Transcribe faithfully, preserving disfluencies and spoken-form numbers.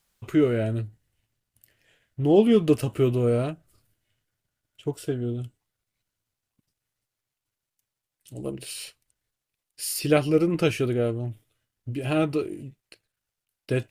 Tapıyor yani. Ne oluyordu da tapıyordu o ya? Çok seviyordu. Olabilir. Silahlarını taşıyordu galiba. Bir, ha, da- Death